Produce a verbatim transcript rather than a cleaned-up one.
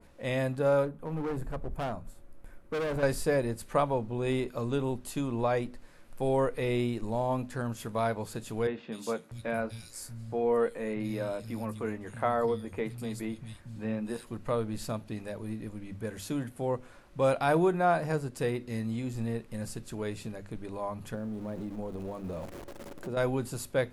and uh, only weighs a couple pounds. But as I said, it's probably a little too light for a long-term survival situation. But as for a, uh, if you want to put it in your car, whatever the case may be, then this would probably be something that would, it would be better suited for. But I would not hesitate in using it in a situation that could be long-term. You might need more than one, though, because I would suspect